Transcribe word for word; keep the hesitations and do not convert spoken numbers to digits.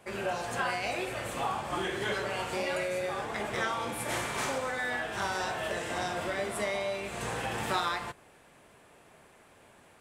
For you all today, we're going to do an ounce and a quarter of the uh, rosé vodka.